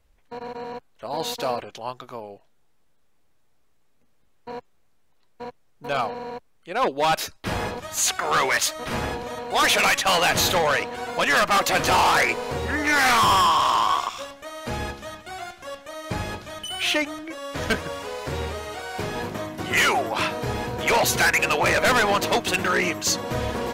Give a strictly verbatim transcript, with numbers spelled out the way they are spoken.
It all started long ago. No. You know what? Screw it! Why should I tell that story when you're about to die? Shing! You! You're standing in the way of everyone's hopes and dreams!